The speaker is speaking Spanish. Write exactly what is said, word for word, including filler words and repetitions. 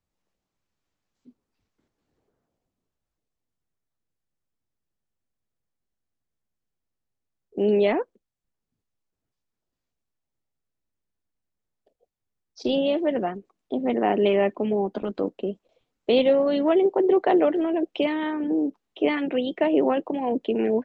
¿Ya? Sí, es verdad, es verdad, le da como otro toque. Pero igual encuentro calor, no las quedan, quedan ricas, igual como que me